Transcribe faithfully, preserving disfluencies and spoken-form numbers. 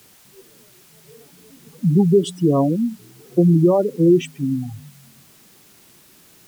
Do bastião, o melhor é a espinha.